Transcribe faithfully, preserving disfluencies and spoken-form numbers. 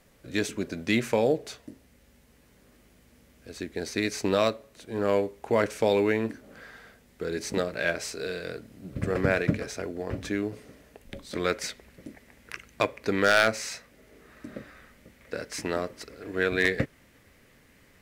just with the default. As you can see, it's not, you know, quite following, but it's not as uh, dramatic as I want to. So let's up the mass. That's not really